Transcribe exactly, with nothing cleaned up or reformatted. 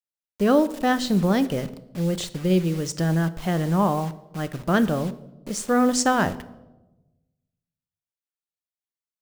The old-fashioned blanket, in which the baby was done up head and all, like a bundle, is thrown aside.